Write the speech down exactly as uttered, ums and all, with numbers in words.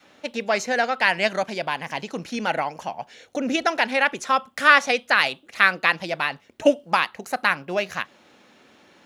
กิฟต์วอยเชอร์แล้วก็การเรียกรถพยาบาลนะคะที่คุณพี่มาร้องขอคุณพี่ต้องการให้รับผิดชอบค่าใช้จ่ายทางการพยาบาลทุกบาททุกสตางค์ด้วยค่ะ